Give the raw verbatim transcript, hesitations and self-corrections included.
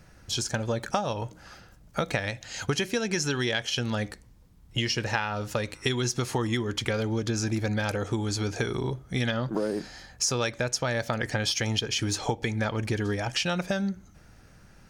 It's just kind of like, oh, okay. Which I feel like is the reaction like you should have. Like, it was before you were together. What does it even matter who was with who, you know? Right. So, like, that's why I found it kind of strange that she was hoping that would get a reaction out of him.